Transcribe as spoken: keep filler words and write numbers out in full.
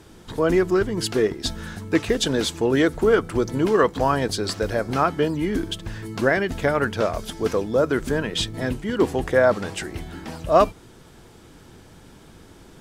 Plenty of living space. The kitchen is fully equipped with newer appliances that have not been used, granite countertops with a leather finish, and beautiful cabinetry. Up